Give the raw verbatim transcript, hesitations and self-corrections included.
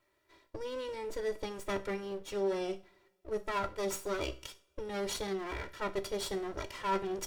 leaning into the things that bring you joy without this, like, notion or competition of, like, having